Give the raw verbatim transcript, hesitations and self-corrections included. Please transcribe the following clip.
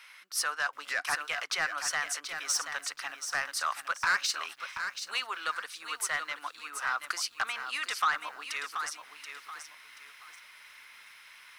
so that we can yeah, kind so of get a general sense and give you something to kind of bounce off. But actually, we would love it if you would send in what you have, because, I mean, you define what we do, because